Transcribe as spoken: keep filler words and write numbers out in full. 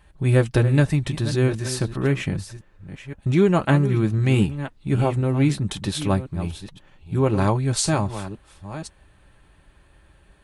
We have done nothing to deserve this separation. And you are not angry with me. You have no reason to dislike me. You allow yourself.